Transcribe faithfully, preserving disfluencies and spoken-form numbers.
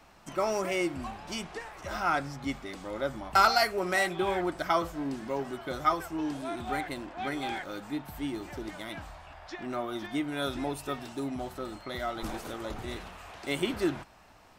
Go ahead and get, ah, just get there, bro. That's my. I like what Madden doing with the house rules, bro, because house rules is bringing bringing a good feel to the game. You know, it's giving us more stuff to do, more stuff to play, all that good stuff like that. And he just